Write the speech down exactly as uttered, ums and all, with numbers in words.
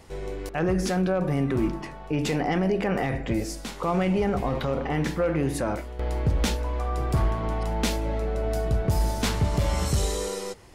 Alexandra Vanderwith is an American actress, comedian, author, and producer.